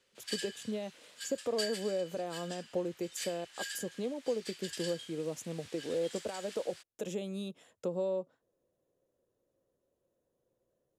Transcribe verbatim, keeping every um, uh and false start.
skutečně se projevuje v reálné politice a co k němu politiky v tuhle chvíli vlastně motivuje. Je to právě to odtržení toho